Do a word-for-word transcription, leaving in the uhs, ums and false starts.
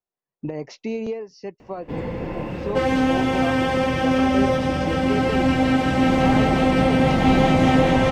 The exterior set for the episode was the Empire is located in Marathon.